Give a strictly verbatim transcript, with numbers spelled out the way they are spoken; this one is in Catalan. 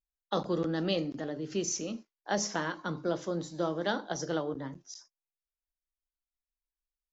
El coronament de l'edifici es fa amb plafons d'obra esglaonats.